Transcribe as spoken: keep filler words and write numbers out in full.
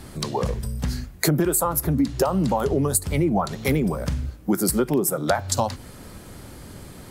in the world. Computer science can be done by almost anyone, anywhere, with as little as a laptop